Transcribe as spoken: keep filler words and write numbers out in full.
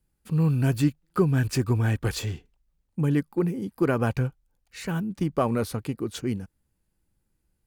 आफ्नो नजिकको मान्छे गुमाएपछि मैले कुनै कुराबाट शान्ति पाउन सकेको छुइनँ।